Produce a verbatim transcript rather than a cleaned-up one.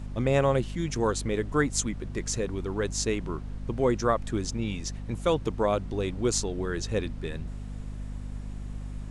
A man on a huge horse made a great sweep at Dick's head with a red saber. The boy dropped to his knees and felt the broad blade whistle where his head had been.